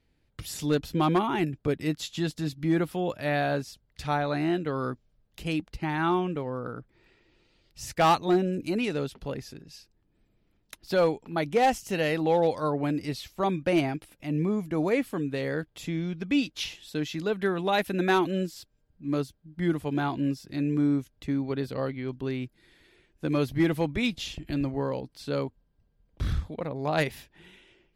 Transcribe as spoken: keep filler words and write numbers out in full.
slips my mind, but it's just as beautiful as Thailand or Cape Town or Scotland, any of those places. So my guest today, Laurel Irwin, is from Banff and moved away from there to the beach. So she lived her life in the mountains, most beautiful mountains, and moved to what is arguably the most beautiful beach in the world. So what a life.